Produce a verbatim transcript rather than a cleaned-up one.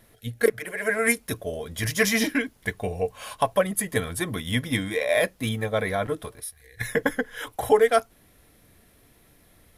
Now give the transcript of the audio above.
一回ビリビリビリビリってこう、ジュルジュルジュルジュルってこう、葉っぱについてるのを全部指でうえーって言いながらやるとですね、これが